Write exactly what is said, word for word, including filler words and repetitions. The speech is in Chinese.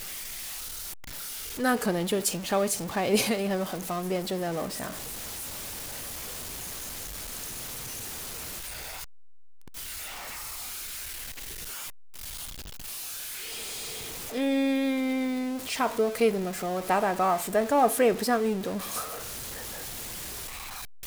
那可能就请稍微勤快一点，因为很方便，就在楼下。嗯，差不多可以这么说。我打打高尔夫，但高尔夫也不像运动。